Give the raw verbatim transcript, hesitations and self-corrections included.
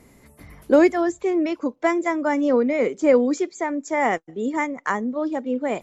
로이드 오스틴 미 국방장관이 오늘 제오십삼 차 미한 안보협의회